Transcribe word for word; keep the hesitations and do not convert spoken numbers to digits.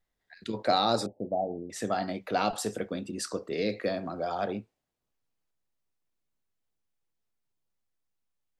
Nel tuo caso, se vai se vai nei club, se frequenti discoteche magari.